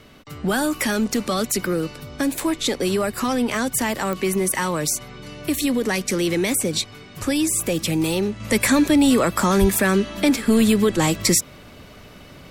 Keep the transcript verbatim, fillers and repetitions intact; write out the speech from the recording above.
Welcome to Balta Group. Unfortunately, you are calling outside our business hours. If you would like to leave a message, please state your name, the company you are calling from, and who you would like to